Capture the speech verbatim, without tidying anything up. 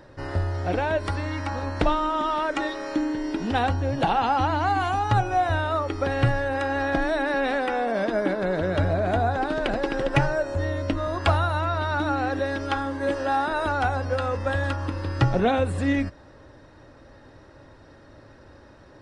रसिक पार नंदलाल पे रसिक पार नंदलाल पे रसिक